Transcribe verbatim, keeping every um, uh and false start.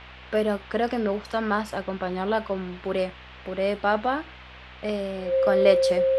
pero creo que me gusta más acompañarla con puré, puré de papa eh, con leche.